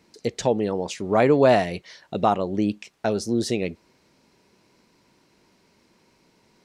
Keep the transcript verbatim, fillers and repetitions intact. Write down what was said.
It told me almost right away about a leak. I was losing a